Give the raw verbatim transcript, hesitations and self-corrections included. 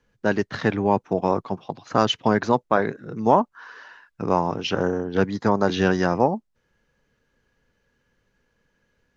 d'aller très loin pour euh, comprendre ça. Je prends exemple, par- moi, bon, je- j'habitais en Algérie avant.